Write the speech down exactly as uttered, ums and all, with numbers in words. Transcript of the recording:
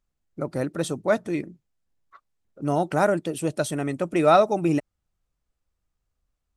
lo que es el presupuesto. Y, no, claro, el te- su estacionamiento privado con vigilancia.